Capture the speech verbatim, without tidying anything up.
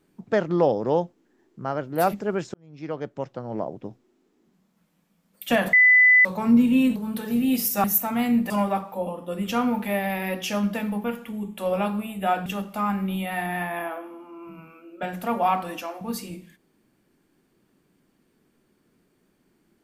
per loro, ma per le altre persone in giro che portano l'auto. Certo, condivido il punto di vista, onestamente sono d'accordo. Diciamo che c'è un tempo per tutto, la guida a diciotto anni è un bel traguardo, diciamo così.